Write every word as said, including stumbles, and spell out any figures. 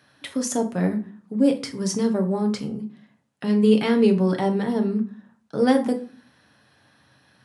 For supper, wit was never wanting, and the amiable M M led the